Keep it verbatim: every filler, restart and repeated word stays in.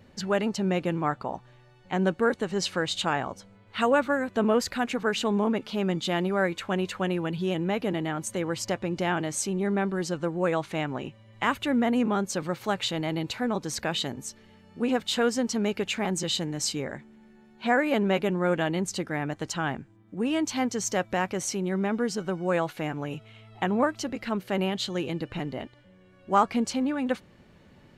his wedding to Meghan Markle, and the birth of his first child. However, the most controversial moment came in January twenty twenty when he and Meghan announced they were stepping down as senior members of the royal family. After many months of reflection and internal discussions, we have chosen to make a transition this year. Harry and Meghan wrote on Instagram at the time, "We intend to step back as senior members of the royal family and work to become financially independent, while continuing to